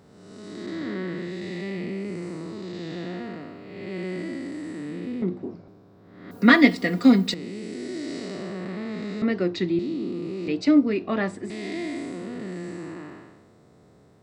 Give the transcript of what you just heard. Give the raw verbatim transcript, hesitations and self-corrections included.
Manewr ten kończy czyli ciągłej oraz